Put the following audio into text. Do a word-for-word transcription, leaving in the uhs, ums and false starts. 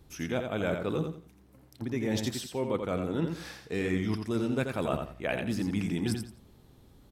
ile alakalı. Bir de Gençlik Spor Bakanlığı'nın e, yurtlarında kalan, yani bizim bildiğimiz